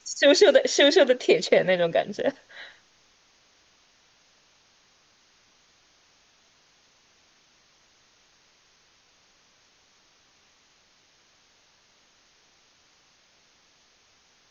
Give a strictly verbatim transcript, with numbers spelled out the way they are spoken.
羞羞的羞羞的铁拳那种感觉。